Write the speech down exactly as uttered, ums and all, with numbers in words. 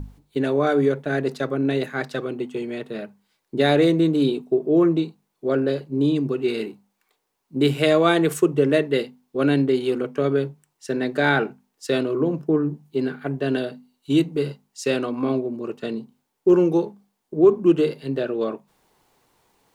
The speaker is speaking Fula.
ina wawi yottade capannayi ha capanɗe joyi meter. Jarendi ndi ko ulndi walla ni mboɗeri. Ndi hewani fudde leɗɗe wonande yilottoɓe Senegal seno lumpul ina addana yiɗɓe seno mangu Mauritanie ɓurgo woɗɗude e nder worko.